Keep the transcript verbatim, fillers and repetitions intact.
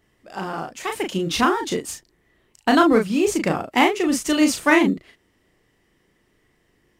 uh, trafficking charges a number of years ago. Andrew was still his friend.